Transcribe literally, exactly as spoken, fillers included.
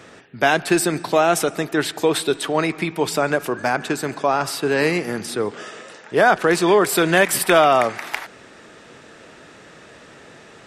Baptism class, I think there's close to twenty people signed up for baptism class today. And so, yeah, praise the Lord. So next... Uh,